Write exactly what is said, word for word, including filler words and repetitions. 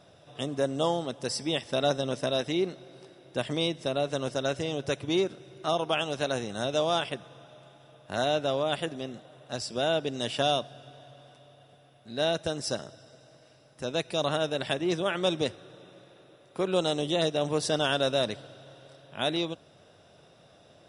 عند النوم التسبيح ثلاثا وثلاثين، تحميد ثلاثا وثلاثين، وتكبير أربعا وثلاثين. هذا واحد هذا واحد من أسباب النشاط. لا تنسى، تذكر هذا الحديث واعمل به، كلنا نجاهد أنفسنا على ذلك. علي بن